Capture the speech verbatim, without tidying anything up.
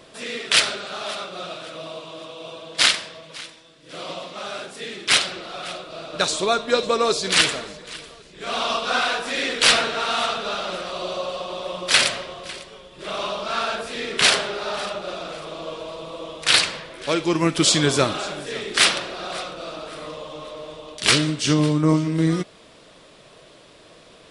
دست باید بیاد بالا سینه بزنید. آی قربان تو سینه زن این جنون می